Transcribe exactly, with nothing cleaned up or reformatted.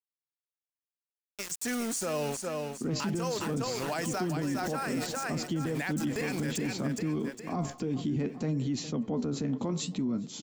Too, so so I told, I told the White Sox, White Sox asking them to defend patience until after he had thanked his supporters and constituents.